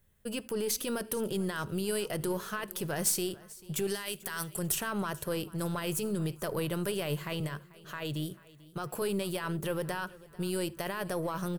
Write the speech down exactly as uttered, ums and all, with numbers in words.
ꯒꯤ ꯄꯨꯂꯤꯁꯀꯤ ꯃꯇꯨꯡ ꯏꯟꯅ ꯃꯤꯑꯣꯏ ꯑꯗꯨ ꯍꯥꯠꯈꯤꯕ ꯑꯁꯤ ꯖꯨꯂꯥꯏ ꯇꯥꯡ ꯀꯨꯟꯊ꯭ꯔꯥ ꯃꯥꯊꯣꯏ ꯅꯣꯡꯃꯥꯏꯖꯤꯡ ꯅꯨꯃꯤꯠꯇ ꯑꯣꯏꯔꯝꯕ ꯌꯥꯏ ꯍꯥꯏꯅ ꯍꯥꯏꯔꯤ꯫ ꯃꯈꯣꯏꯅ ꯌꯥꯝꯗ꯭ꯔꯕꯗ ꯃꯤꯑꯣꯏ ꯇꯔꯥꯗ ꯋꯥꯍꯪ